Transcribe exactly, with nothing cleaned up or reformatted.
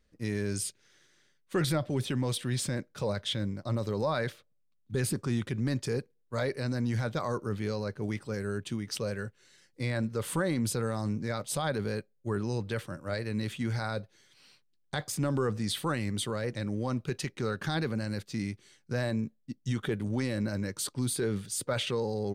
is, for example, with your most recent collection, Another Life, basically you could mint it, right? And then you had the art reveal like a week later or two weeks later. And the frames that are on the outside of it were a little different, right? And if you had X number of these frames, right, and one particular kind of an N F T, then you could win an exclusive special